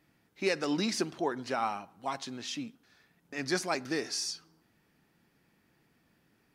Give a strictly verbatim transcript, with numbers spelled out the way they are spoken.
He had the least important job, watching the sheep. And just like this,